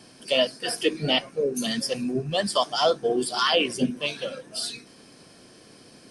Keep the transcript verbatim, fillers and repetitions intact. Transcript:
Characteristic neck movements and movements of elbows, eyes and fingers.